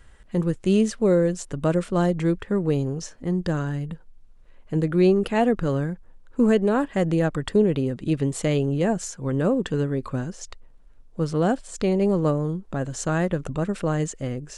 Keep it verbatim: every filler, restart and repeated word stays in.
And with these words the butterfly drooped her wings and died. And the green caterpillar, who had not had the opportunity of even saying yes or no to the request, was left standing alone by the side of the butterfly's eggs.